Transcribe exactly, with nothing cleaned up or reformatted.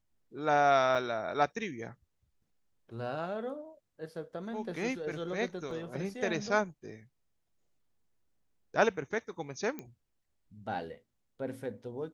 la, la, la trivia. Claro, exactamente. Ok, eso, eso es lo que te estoy ofreciendo. Es interesante. Dale, perfecto, comencemos. Vale, perfecto. Voy